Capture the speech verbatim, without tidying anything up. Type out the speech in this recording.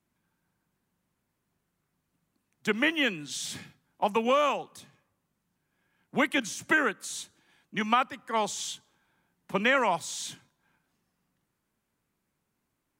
dominions of the world, wicked spirits, pneumatikos, poneros,